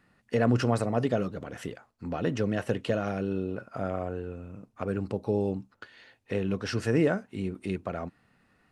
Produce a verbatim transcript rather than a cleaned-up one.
era mucho más dramática de lo que parecía, ¿vale? Yo me acerqué al, al- a ver un poco eh, lo que sucedía y, y para